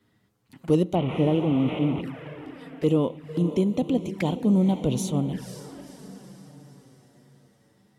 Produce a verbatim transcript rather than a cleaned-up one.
Puede parecer algo muy simple, pero intenta platicar con una persona